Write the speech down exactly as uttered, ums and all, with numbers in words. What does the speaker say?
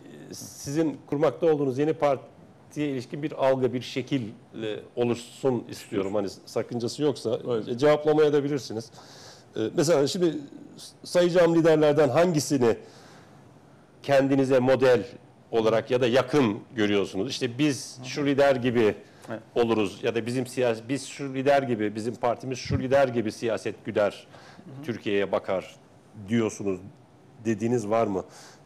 sizin kurmakta olduğunuz yeni partiye ilişkin bir algı, bir şekil oluşsun istiyorum. Hani sakıncası yoksa evet. Cevaplamaya da bilirsiniz. Mesela şimdi sayacağım liderlerden hangisini kendinize model olarak ya da yakın görüyorsunuz? İşte biz şu lider gibi evet. oluruz ya da bizim siyasi biz şu lider gibi, bizim partimiz şu lider gibi siyaset güder, Türkiye'ye bakar diyorsunuz dediğiniz var mı?